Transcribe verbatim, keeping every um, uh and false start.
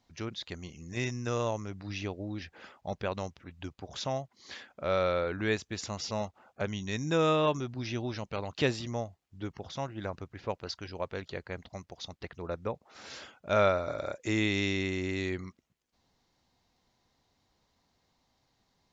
Jones qui a mis une énorme bougie rouge en perdant plus de deux pour cent. Euh, le S and P cinq cents a mis une énorme bougie rouge en perdant quasiment deux pour cent. Lui, il est un peu plus fort parce que je vous rappelle qu'il y a quand même trente pour cent de techno là-dedans. Euh, et